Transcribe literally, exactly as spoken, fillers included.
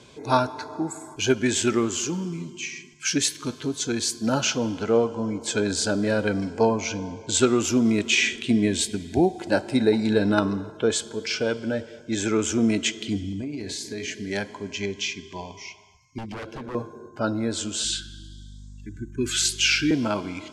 upadków, żeby zrozumieć wszystko to, co jest naszą drogą i co jest zamiarem Bożym. Zrozumieć, kim jest Bóg na tyle, ile nam to jest potrzebne i zrozumieć, kim my jesteśmy jako dzieci Boże. I dlatego Pan Jezus jakby powstrzymał ich.